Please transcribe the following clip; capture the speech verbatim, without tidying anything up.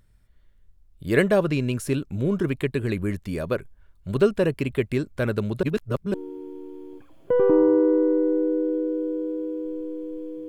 இரண்டாவது இன்னிங்ஸில் மூன்று விக்கெட்டுகளை வீழ்த்திய அவர், முதல் தர கிரிக்கெட்டில் தனது முதல்